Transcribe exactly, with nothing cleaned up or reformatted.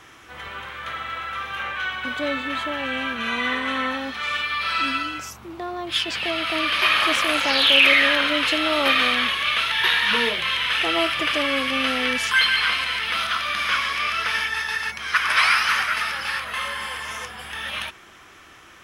Dá like, se inscreve, porque você não tá perdendo nenhum vídeo novo. Boa. Como é que tu tem medo isso?